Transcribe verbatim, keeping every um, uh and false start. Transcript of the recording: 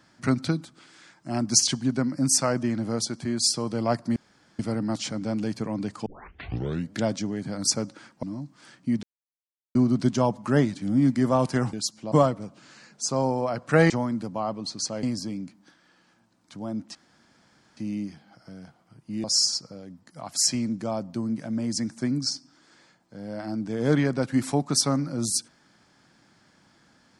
printed and distribute them inside the universities. So they liked me very much. And then later on, they called me, graduated, and said, well, no, you do the job great. You know, you give out your Bible. So I prayed, joined the Bible Society. Amazing twenty uh, years. Uh, I've seen God doing amazing things. Uh, and the area that we focus on is